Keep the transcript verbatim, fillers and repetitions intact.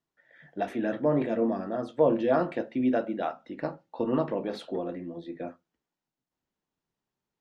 La Filarmonica Romana svolge anche attività didattica, con una propria scuola di musica.